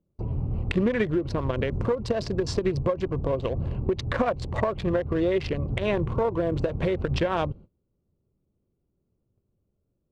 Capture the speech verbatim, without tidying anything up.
Community groups on Monday protested the city's budget proposal, which cuts parks and recreation and programs that pay for jobs